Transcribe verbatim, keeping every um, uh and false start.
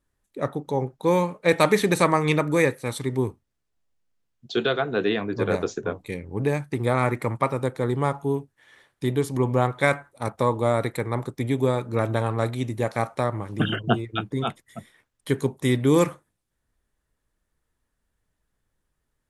Aku kongko, eh tapi sudah sama nginap gue ya seratus ribu. Sudah kan tadi yang tujuh Udah, ratus itu. oke. Udah, tinggal hari keempat atau kelima aku tidur sebelum berangkat atau gua hari keenam ketujuh gua gelandangan lagi di Jakarta mandi mandi penting cukup tidur